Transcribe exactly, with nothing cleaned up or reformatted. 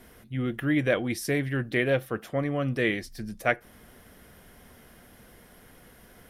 You agree that we save your data for twenty-one days to detect